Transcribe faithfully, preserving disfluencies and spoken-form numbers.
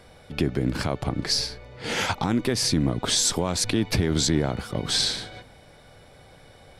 იგებენ ხაფანგს. ანკესი მაქვს, სხვას კი თევზი არ ყავს.